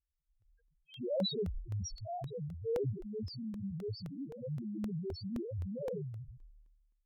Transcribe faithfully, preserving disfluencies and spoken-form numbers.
She also is taught at Ford University and the University of Maryland.